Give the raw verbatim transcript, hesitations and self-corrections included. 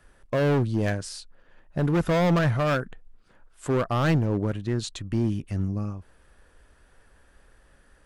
Oh, yes, and with all my heart, for I know what it is to be in love.